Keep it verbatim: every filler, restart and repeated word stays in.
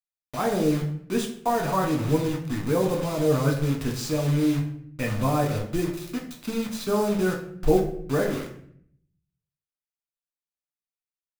Finally, this hard-hearted woman prevailed upon her husband to sell me and buy a big fifteen-cylinder Pope Gregory.